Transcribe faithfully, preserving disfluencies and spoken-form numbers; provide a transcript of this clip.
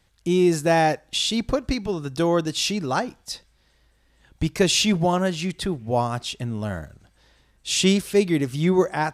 is that she put people at the door that she liked because she wanted you to watch and learn. She figured if you were at